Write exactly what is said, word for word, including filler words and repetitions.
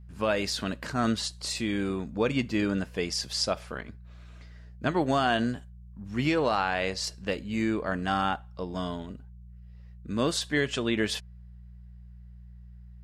advice when it comes to what do you do in the face of suffering. Number one, realize that you are not alone. Most spiritual leaders